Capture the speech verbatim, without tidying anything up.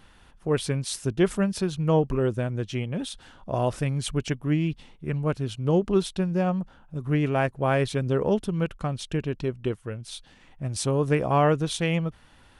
For since the difference is nobler than the genus, all things which agree in what is noblest in them agree likewise in their ultimate constitutive difference, and so they are the same